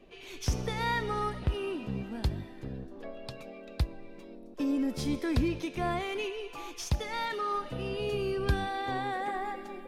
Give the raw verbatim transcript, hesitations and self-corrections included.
してもいいわ、命と引き換えにしてもいいわ。